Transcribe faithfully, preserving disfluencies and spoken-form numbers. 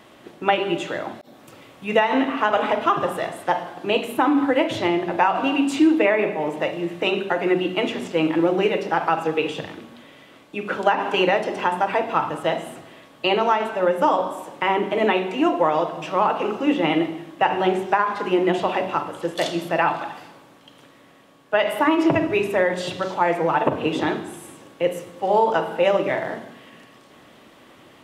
might be true. You then have a hypothesis that makes some prediction about maybe two variables that you think are going to be interesting and related to that observation. You collect data to test that hypothesis, analyze the results, and in an ideal world, draw a conclusion that links back to the initial hypothesis that you set out with. But scientific research requires a lot of patience. It's full of failure.